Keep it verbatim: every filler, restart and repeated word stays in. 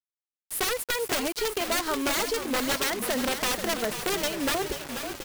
સંસ્થાન કહે છે કે મેં હમણાં જ એક મૂલ્યવાન સંગ્રહપાત્ર વસ્તુને નોંધ